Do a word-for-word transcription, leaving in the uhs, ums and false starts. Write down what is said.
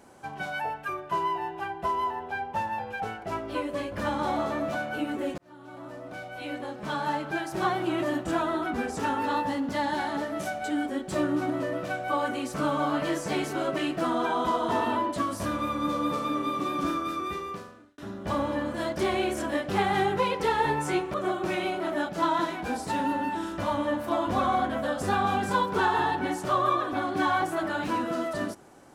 Here they come, here they come, hear the pipers pipe, hear the drummers drum up and dance to the tune, for these glorious days will be gone too soon. Oh, the days of the carry dancing, for the ring of the piper's tune, oh, for one of those hours of gladness gone, alas, like our youth too